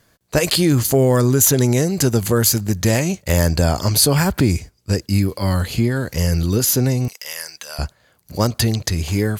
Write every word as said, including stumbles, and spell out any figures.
Thank you for listening in to the verse of the day. And uh, I'm so happy that you are here and listening and uh, wanting to hear